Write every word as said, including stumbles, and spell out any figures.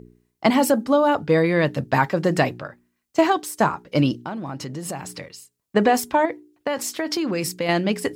and has a blowout barrier at the back of the diaper to help stop any unwanted disasters. The best part? That stretchy waistband makes it